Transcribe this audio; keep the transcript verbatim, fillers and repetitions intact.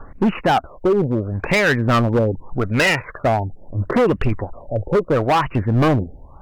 We stop soldiers and carriages on the road with masks on and kill the people and take their watches and money.